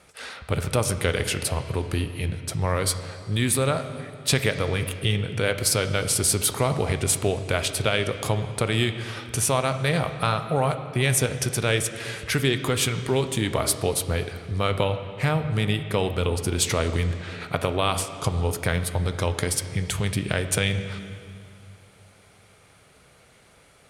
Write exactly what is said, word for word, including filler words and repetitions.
But if it doesn't go to Extra Time, it'll be in tomorrow's newsletter. Check out the link in the episode notes to subscribe, or head to sport dash today dot com dot a u to sign up now. Uh, all right, the answer to today's trivia question, brought to you by Sportsmate Mobile. How many gold medals did Australia win at the last Commonwealth Games on the Gold Coast in twenty eighteen?